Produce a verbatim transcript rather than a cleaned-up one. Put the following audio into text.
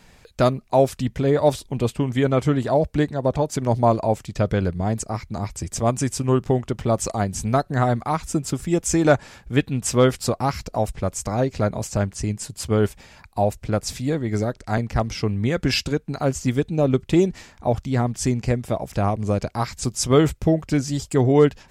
dann auf die Playoffs, und das tun wir natürlich auch, blicken aber trotzdem nochmal auf die Tabelle. Mainz achtundachtzig, zwanzig zu null Punkte, Platz eins. Nackenheim achtzehn zu vier Zähler, Witten zwölf zu acht auf Platz drei, Kleinostheim zehn zu zwölf auf Platz vier. Wie gesagt, ein Kampf schon mehr bestritten als die Wittener. Lübten, auch die haben zehn Kämpfe auf der Habenseite, acht zu zwölf Punkte sich geholt.